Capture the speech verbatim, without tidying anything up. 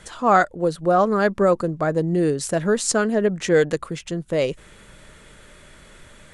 heart was well nigh broken by the news that her son had abjured the Christian faith.